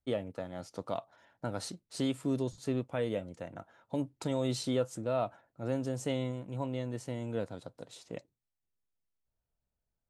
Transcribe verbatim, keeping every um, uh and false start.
エリアみたいなやつとか、なんかシ、シーフードツルパエリアみたいな、本当に美味しいやつが、全然せんえん、日本円でせんえんぐらい食べちゃったりして。